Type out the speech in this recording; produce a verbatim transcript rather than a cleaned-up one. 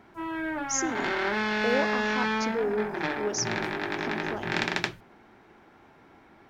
See, all I had to do was complain.